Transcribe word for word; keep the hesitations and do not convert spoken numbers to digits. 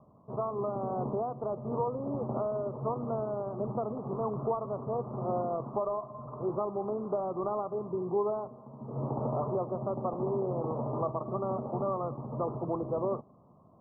Del Teatre Tívoli són, anem tardíssim, un quart de set, però és el moment de donar la benvinguda a el que ha estat per mi la persona, una de les, dels comunicadors